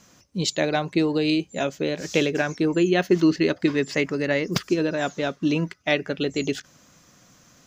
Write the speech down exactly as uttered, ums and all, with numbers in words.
Instagram की हो गई या फिर टेलीग्राम की हो गई या फिर दूसरी आपकी वेबसाइट वगैरह है उसकी अगर यहाँ पे आप लिंक ऐड कर लेते